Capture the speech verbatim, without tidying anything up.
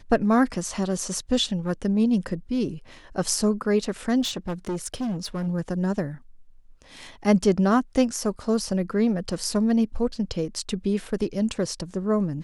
But Marcus had a suspicion what the meaning could be of so great a friendship of these kings one with another, and did not think so close an agreement of so many potentates to be for the interest of the Romans.